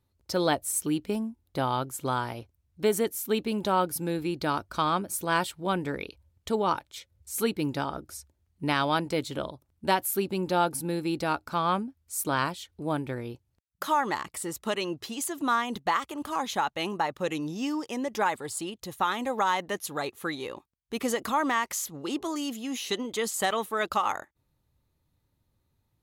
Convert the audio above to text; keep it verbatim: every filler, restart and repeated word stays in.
to let sleeping dogs lie. Visit sleepingdogsmovie.com slash Wondery to watch Sleeping Dogs, now on digital. That's sleepingdogsmovie.com slash Wondery. CarMax is putting peace of mind back in car shopping by putting you in the driver's seat to find a ride that's right for you. Because at CarMax, we believe you shouldn't just settle for a car.